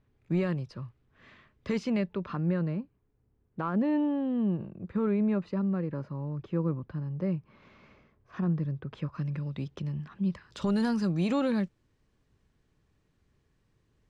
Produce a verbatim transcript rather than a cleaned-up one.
위안이죠. 대신에 또 반면에 나는 별 의미 없이 한 말이라서 기억을 못하는데 사람들은 또 기억하는 경우도 있기는 합니다. 저는 항상 위로를 할